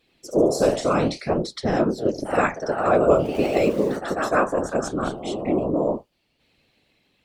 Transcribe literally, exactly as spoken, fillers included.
also trying to come to terms with the fact that I won't be able to travel as much anymore.